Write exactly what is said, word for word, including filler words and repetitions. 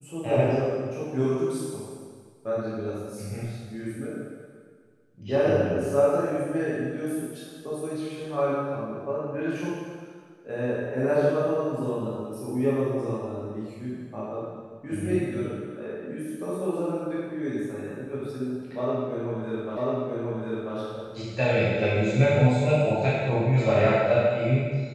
Su tabii Evet. çok çok yorucu bir spor. Bence biraz Hı ısı- hı. yüzme. Yani İşte zaten yüzmeye gidiyorsun, çıktıktan sonra hiçbir şeyin halin kalmıyor falan. Bir de çok e, enerjim atamadığım zamanlarda, mesela uyuyamadığım zamanlarda bir iki gün arda arda hı yüzmeye hı. gidiyorum. E, yüzdükten sonra zaten direkt uyuyor insan ya. Bilmiyorum, senin var mı böyle hobilerin, var mı böyle hobilerin başka? Cidden ya, ya yüzme konusunda ortak bir hobimiz var ya. Hatta evin